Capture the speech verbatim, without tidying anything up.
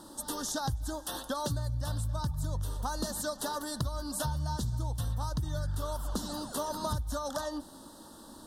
Two shot too, don't make them spot too. Unless you carry guns a lot too. A beer tough king come at you when